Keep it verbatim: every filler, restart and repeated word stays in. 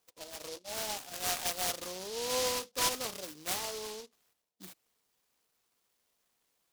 agarró, la, agarró todos los reinados